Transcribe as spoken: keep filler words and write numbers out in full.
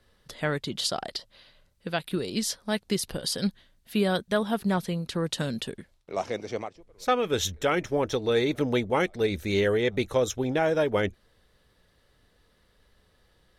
heritage site. Evacuees, like this person, fear they'll have nothing to return to. Some of us don't want to leave, and we won't leave the area because we know they won't